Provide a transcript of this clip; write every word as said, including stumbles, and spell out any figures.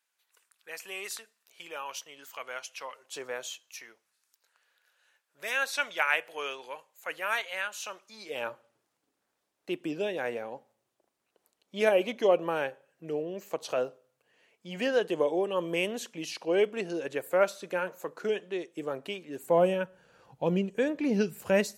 Lad os læse hele afsnittet fra vers tolv til vers tyve. Vær som jeg, brødre, for jeg er som I er. Det beder jeg jer. I har ikke gjort mig nogen fortræd. I ved, at det var under menneskelig skrøbelighed, at jeg første gang forkyndte evangeliet for jer, og min ynkelighed frist